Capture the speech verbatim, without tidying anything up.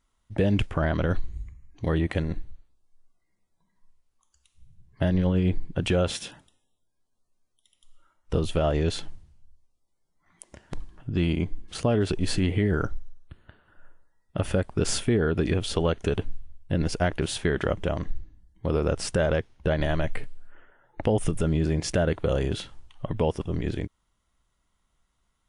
bend parameter where you can manually adjust those values. The sliders that you see here affect the sphere that you have selected in this active sphere dropdown, whether that's static, dynamic, both of them using static values, or both of them using